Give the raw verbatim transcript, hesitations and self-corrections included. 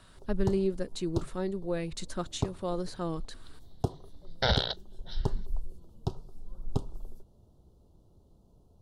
I believe that you would find a way to touch your father's heart.